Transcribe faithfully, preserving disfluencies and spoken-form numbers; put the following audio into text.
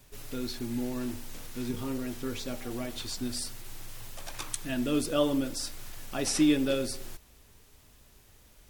those who mourn, those who hunger and thirst after righteousness. And those elements I see in those